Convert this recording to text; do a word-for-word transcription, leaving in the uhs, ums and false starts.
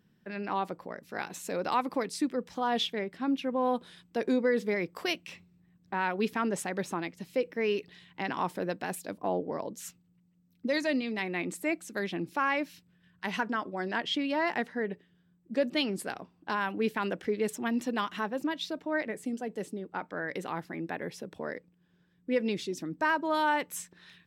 an Avocort for us. So the Avocort's super plush, very comfortable. The Uber is very quick. Uh, we found the Cybersonic to fit great and offer the best of all worlds. There's a new nine ninety-six version five. I have not worn that shoe yet. I've heard good things, though. Um, we found the previous one to not have as much support, and it seems like this new upper is offering better support. We have new shoes from Babolat.